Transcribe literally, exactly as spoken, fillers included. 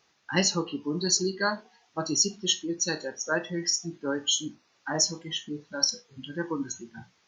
Eishockey-Bundesliga war die siebte Spielzeit der zweithöchsten deutschen Eishockeyspielklasse unter der Bundesliga.